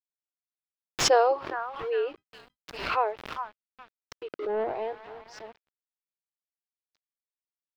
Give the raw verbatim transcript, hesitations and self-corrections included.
So, we, heart, speak more and more soft.